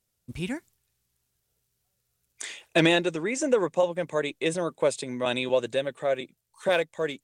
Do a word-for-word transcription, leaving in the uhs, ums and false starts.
Peter? Amanda, the reason the Republican Party isn't requesting money while the Democratic Party